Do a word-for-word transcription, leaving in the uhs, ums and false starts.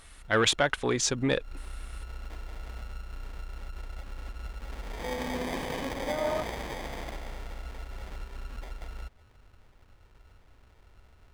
I respectfully submit.